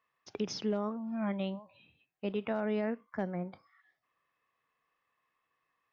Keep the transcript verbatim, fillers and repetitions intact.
Its long-running editorial comment,